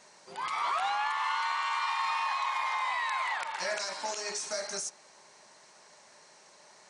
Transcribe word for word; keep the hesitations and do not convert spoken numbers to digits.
And I fully expect to